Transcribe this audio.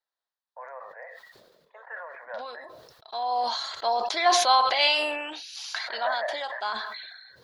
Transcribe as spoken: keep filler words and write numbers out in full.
뭐, 어, 너 틀렸어. 땡. 이거 하나 틀렸다.